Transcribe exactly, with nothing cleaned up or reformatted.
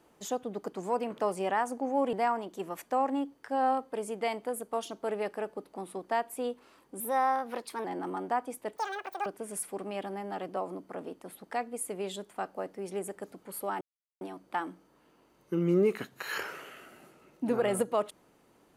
Защото докато водим този разговор, понеделник и във вторник, президента започна първия кръг от консултации за връчване на мандат и стартиране на процедурата за сформиране на редовно правителство. Как ви се вижда това, което излиза като послание оттам? Ами никак. Добре, а... започваме.